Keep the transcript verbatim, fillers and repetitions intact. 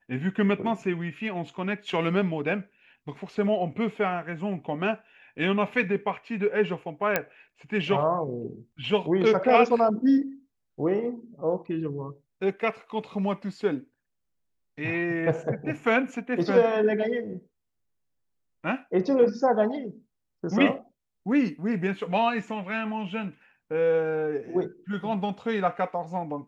Et vu que maintenant c'est Wi-Fi, on se connecte sur le même modem. Donc forcément, on peut faire un réseau en commun. Et on a fait des parties de Age of Empires. C'était genre, Ah, oui. genre Oui, chacun a son E quatre, ampli. Oui, ok, je vois. E quatre contre moi tout seul. Et c'était fun, c'était Et tu fun. l'as l'as gagné. Hein? Et tu réussis à gagner, c'est Oui, ça? oui, oui, bien sûr. Bon, ils sont vraiment jeunes. Euh, Oui. Le plus grand d'entre eux, il a quatorze ans, donc